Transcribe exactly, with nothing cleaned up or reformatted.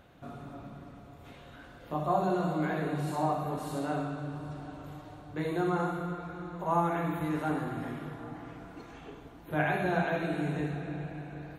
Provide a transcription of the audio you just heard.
فقال لهم عليه الصلاة والسلام: بينما راع في غنم فعدى عليه ذئب